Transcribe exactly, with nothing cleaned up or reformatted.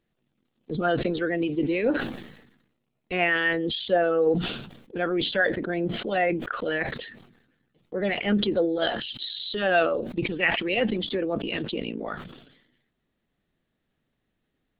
is one of the things we're going to need to do. And so whenever we start the green flag clicked, we're going to empty the list. So, because after we add things to it, it won't be empty anymore.